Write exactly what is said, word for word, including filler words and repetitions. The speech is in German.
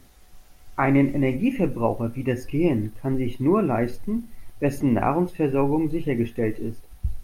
Einen Energieverbraucher wie das Gehirn kann sich nur leisten, wessen Nahrungsversorgung sichergestellt ist.